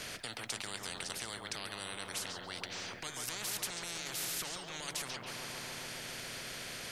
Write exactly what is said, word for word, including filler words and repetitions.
in particular thing, because I feel like we talk about it every single week. But this, to me, is so much of a